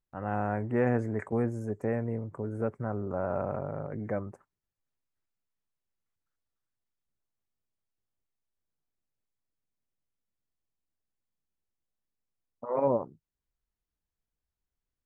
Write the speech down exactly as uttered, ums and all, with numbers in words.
انا جاهز لكويز تاني من كويزاتنا ال- الجامدة. اه،